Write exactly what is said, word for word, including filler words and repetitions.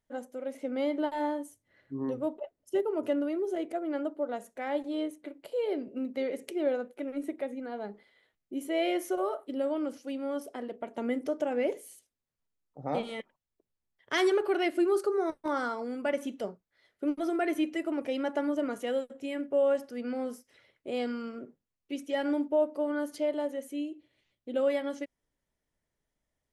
las Torres Gemelas. Ujú. Luego, pues, sí, como que anduvimos ahí caminando por las calles. Creo que ni te- es que de verdad que no hice casi nada. Hice eso y luego nos fuimos al departamento otra vez. Ajá. Eh, ah, ya me acordé, fuimos como a un barecito. Fuimos a un barecito y como que ahí matamos demasiado tiempo. Estuvimos em, pisteando un poco, unas chelas y así. Y luego ya nos fuimos.